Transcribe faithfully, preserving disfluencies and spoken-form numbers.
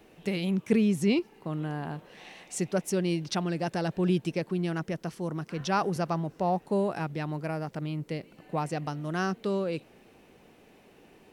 in crisi, con uh, situazioni diciamo legate alla politica, quindi è una piattaforma che già usavamo poco, abbiamo gradatamente quasi abbandonato e